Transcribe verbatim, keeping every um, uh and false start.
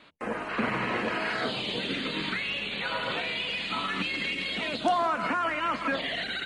Forward, Pally Oster.